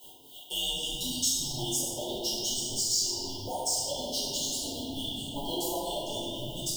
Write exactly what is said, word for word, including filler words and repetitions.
ways that other churches necessarily walk. Other churches typically will go from that day